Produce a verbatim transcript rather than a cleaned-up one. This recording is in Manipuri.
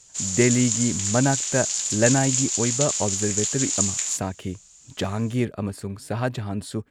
ꯗꯦꯜꯂꯤꯒꯤ ꯃꯅꯥꯛꯇ ꯂꯅꯥꯏꯒꯤ ꯑꯣꯏꯕ ꯑꯣꯕꯖꯔꯕꯦꯇꯔꯤ ꯑꯃ ꯁꯥꯈꯤ꯫ ꯖꯍꯥꯡꯒꯤꯔ ꯑꯃꯁꯨꯡ ꯁꯥꯍ ꯖꯍꯥꯟꯁꯨ